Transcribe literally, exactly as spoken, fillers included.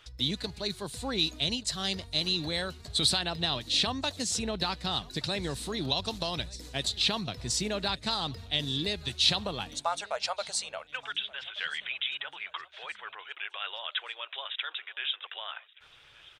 that you can play for free anytime, anywhere. So sign up now at Chumba Casino dot com to claim your free welcome bonus. That's Chumba Casino dot com and live the Chumba life. Sponsored by Chumba Casino. No purchase necessary. V G W Group. Void where prohibited by law. twenty-one plus. Terms and conditions apply.